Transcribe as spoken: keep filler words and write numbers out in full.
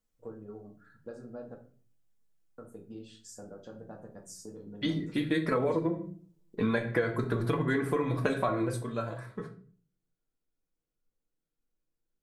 كل يوم لازم بقى انت في الجيش السندوتشات بتاعتك هتتسرق منك. في في فكره برضه انك كنت بتروح بيونيفورم مختلف عن الناس كلها.